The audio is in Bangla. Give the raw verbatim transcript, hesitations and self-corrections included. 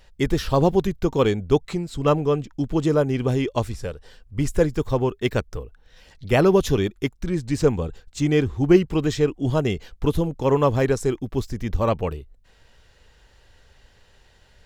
এতে সভাপতিত্ব করেন দক্ষিণ সুনামগঞ্জ উপজেলা নির্বাহী অফিসার। বিস্তারিত খবর একাত্তর। গেল বছরের একত্রিশ ডিসেম্বর চীনের হুবেই প্রদেশের উহানে প্রথম করোনাভাইরাসের উপস্থিতি ধরা পড়ে